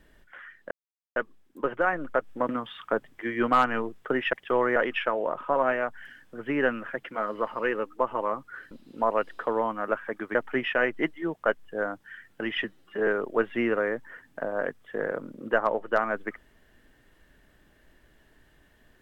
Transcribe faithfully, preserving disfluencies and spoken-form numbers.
بغداين قد منص قد يوماني وطريش اكتوريا إيشا وخلايا غزيلا حكمة ظهرير الظهرة مرض كورونا لخا قبل طريشايت إديو قد ريشد وزيرة دها أغدانة